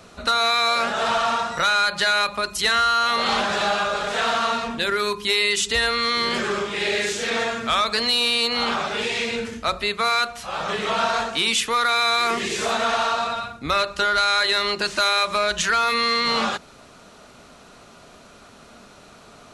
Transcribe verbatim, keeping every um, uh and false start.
Prajapatyam Nirupyeshtim Agnin Apivat Ishvara Matarayam Tata Vajram